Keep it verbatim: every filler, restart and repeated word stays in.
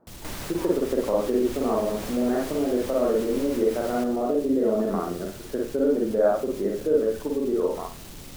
Tutte queste cose risuonavano come un eco nelle parole degne di Carrano More di Leone Magno, successore del beato Pietro e vescovo di Roma.